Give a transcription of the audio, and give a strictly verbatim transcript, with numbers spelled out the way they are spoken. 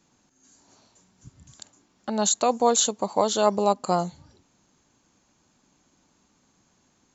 а на что больше похожи облака